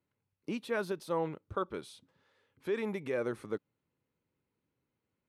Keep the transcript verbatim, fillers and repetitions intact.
Each has its own purpose, fitting together for the